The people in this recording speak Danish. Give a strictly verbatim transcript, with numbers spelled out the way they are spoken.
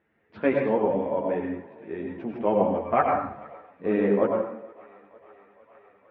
tre stopper og med øh, to stopper med bakken. Øh, og